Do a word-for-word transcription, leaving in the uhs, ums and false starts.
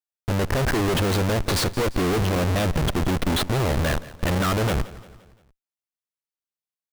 and the country which was enough to support the original inhabitants would be too small now, and not enough.